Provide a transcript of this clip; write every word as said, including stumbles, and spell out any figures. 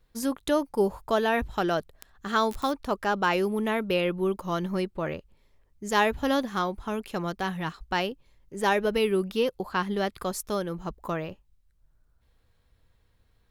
যুক্ত কোষকলাৰ ফলত হাঁওফাঁওত থকা বায়ুমোনাৰ বেৰবোৰ ঘন হৈ পৰে, যাৰ ফলত হাঁওফাঁওৰ ক্ষমতা হ্ৰাস পায়, যাৰ বাবে ৰোগীয়ে উশাহ লোৱাত কষ্ট অনুভৱ কৰে।